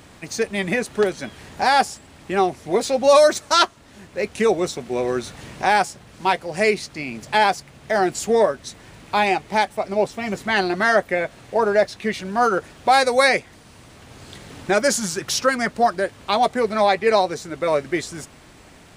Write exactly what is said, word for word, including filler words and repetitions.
He's sitting in his prison. Ask, you know, whistleblowers, they kill whistleblowers. Ask Michael Hastings. Ask Aaron Swartz. I am Pat Fudge, the most famous man in America, ordered execution murder. By the way, now this is extremely important that I want people to know I did all this in the belly of the beast. This